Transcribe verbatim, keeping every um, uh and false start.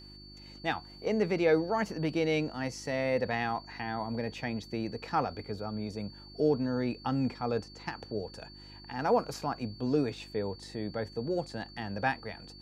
Now, in the video right at the beginning, I said about how I'm going to change the, the colour because I'm using ordinary uncoloured tap water. And I want a slightly bluish feel to both the water and the background.